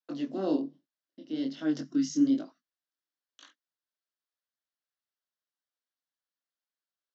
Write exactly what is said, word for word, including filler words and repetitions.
가지고 되게 잘 듣고 있습니다.